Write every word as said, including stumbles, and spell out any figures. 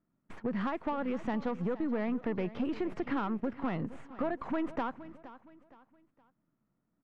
With high-quality essentials you'll be wearing for vacations to come with Quince. Go to quince dot com.